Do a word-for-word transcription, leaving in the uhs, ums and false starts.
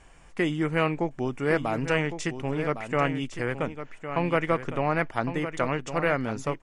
이유 회원국 모두의 만장일치 동의가 필요한 이 계획은 헝가리가 그동안의 반대 입장을 철회하면서